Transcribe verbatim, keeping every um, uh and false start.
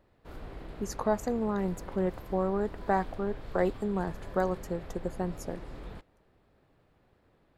These crossing lines pointed forward, backward, right and left relative to the fencer.